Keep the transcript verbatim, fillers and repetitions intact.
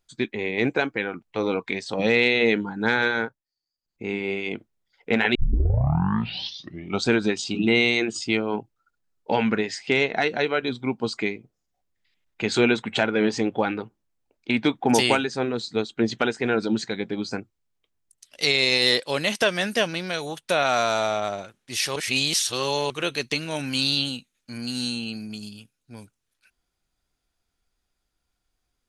eh, entran, pero todo lo que es Zoé, Maná, eh, Enanitos, los Héroes del Silencio, Hombres G, hay, hay varios grupos que, que suelo escuchar de vez en cuando. ¿Y tú, como Sí, cuáles son los, los principales géneros de música que te gustan? eh, honestamente a mí me gusta, yo hizo, creo que tengo mi, mi, mi,